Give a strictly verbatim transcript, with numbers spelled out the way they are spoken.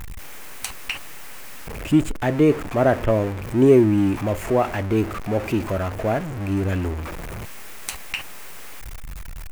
Kich adek maratong' nie wii mafua adek mokiko rakwar gi ralum.